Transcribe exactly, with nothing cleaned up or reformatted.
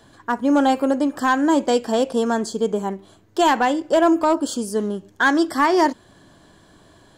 আপনি মনে হয় কোনোদিন খান নাই, তাই খাইয়ে খেয়ে মানসিরে দেখান। কে ভাই এরম কও কিসির জন্য? আমি খাই আর